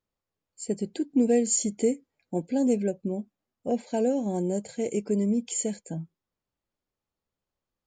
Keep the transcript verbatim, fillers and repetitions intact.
Cette toute nouvelle cité, en plein développement, offre alors un attrait économique certain.